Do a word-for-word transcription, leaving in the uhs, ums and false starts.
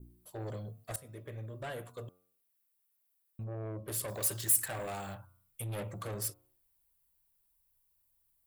foram, assim, dependendo da época, como o pessoal gosta de escalar em épocas